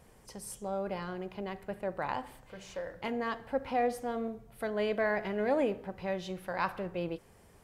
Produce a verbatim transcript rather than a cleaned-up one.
to slow down and connect with their breath. For sure. And that prepares them for labor and really prepares you for after the baby.